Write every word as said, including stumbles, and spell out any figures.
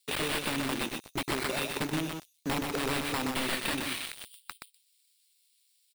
somebody because I could not look away from my screen.